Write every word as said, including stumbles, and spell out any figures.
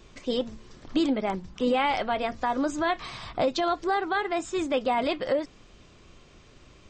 Xeyr, bilmirəm deyə variantlarımız var. Cavablar var və siz də gəlib öz